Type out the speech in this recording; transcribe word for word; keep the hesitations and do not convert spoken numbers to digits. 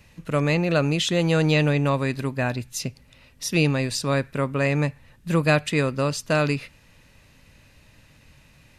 promenila mišljenje o njenoj novoj drugarici. Svi imaju svoje probleme, drugačije od ostalih,